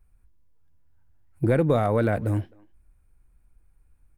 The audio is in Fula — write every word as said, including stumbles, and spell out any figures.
Garba wala ɗon.